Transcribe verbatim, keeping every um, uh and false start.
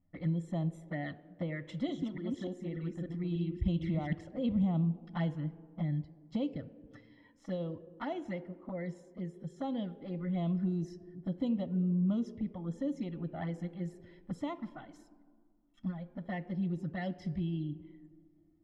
in the sense that they are traditionally associated with the three patriarchs, Abraham, Isaac, and Jacob. So Isaac, of course, is the son of Abraham, who's the thing that most people associated with Isaac is the sacrifice, right? The fact that he was about to be